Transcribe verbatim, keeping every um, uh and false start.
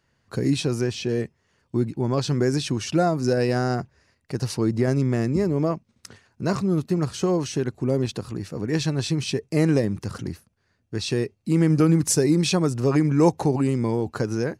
כאיש הזה שהוא אמר שם באיזשהו שלב, זה היה קטע פרוידיאני מעניין, הוא אמר, אנחנו נוטים לחשוב שלכולם יש תחליף, אבל יש אנשים שאין להם תחליף, ושאם הם לא נמצאים שם, אז דברים לא קורים או כזה,